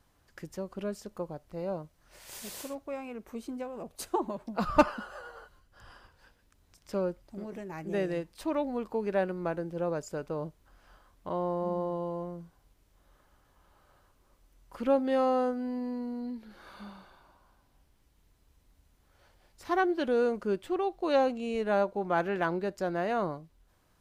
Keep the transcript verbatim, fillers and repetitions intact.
그죠? 그랬을 것 같아요. 초록 고양이를 부신 적은 없죠. 저 동물은 아니에요. 네네, 초록 물고기라는 말은 들어봤어도 어 음. 그러면 사람들은 그 초록 고양이라고 말을 남겼잖아요.